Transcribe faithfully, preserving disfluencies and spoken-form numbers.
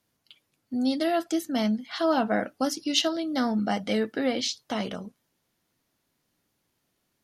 Neither of these men, however, was usually known by their British title.